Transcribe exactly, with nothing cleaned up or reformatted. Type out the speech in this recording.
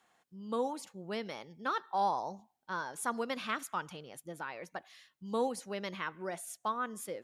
most women, not all, uh, some women have spontaneous desires, but most women have responsive